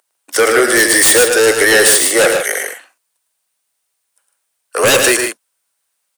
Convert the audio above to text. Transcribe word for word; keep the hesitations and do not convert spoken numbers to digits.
Интерлюдия десятая. Грязь яркая. В этой